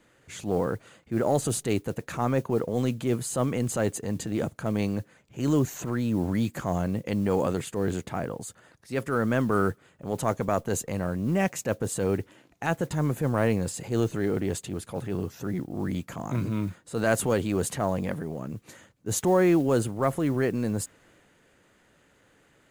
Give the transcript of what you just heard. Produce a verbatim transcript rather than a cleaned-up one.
lore. He would also state that the comic would only give some insights into the upcoming Halo three recon and no other stories or titles. Because you have to remember, and we'll talk about this in our next episode, at the time of him writing this, Halo three O D S T was called Halo three Recon. Mm-hmm. So that's what he was telling everyone. The story was roughly written in the